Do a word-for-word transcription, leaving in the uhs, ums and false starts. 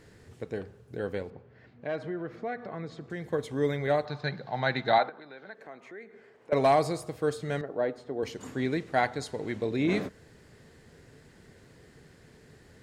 but they're, they're available. As we reflect on the Supreme Court's ruling, we ought to thank Almighty God that we live in a country that allows us the First Amendment rights to worship freely, practice what we believe,